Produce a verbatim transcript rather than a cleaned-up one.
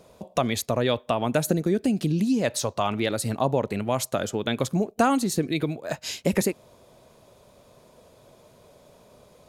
ottamista rajoittaa, vaan tästä niin kuin jotenkin lietsotaan vielä siihen abortin vastaisuuteen, koska mu- tämä on siis se, niin kuin, ehkä se